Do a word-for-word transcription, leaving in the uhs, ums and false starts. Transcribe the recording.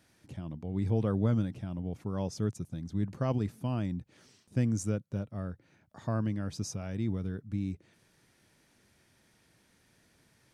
accountable. We hold our women accountable for all sorts of things. We'd probably find things that, that are harming our society, whether it be